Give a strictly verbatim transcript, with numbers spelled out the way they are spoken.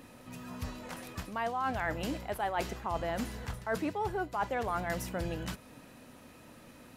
My long army, as I like to call them, are people who have bought their long arms from me.